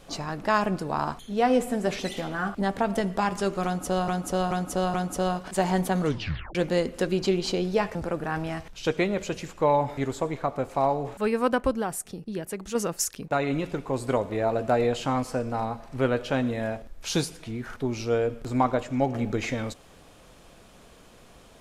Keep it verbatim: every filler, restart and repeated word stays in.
gardła. Ja jestem zaszczepiona i naprawdę bardzo gorąco, gorąco, gorąco, gorąco zachęcam ludzi, żeby dowiedzieli się, jak w tym programie. Szczepienie przeciwko wirusowi H P V. Wojewoda Podlaski Jacek Brzozowski. Daje nie tylko zdrowie, ale daje szansę na wyleczenie wszystkich, którzy zmagać mogliby się